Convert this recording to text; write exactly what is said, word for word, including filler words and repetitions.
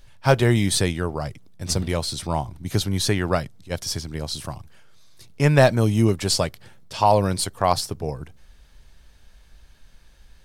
how dare you say you're right and somebody else is wrong? Because when you say you're right, you have to say somebody else is wrong. In that milieu of just like tolerance across the board,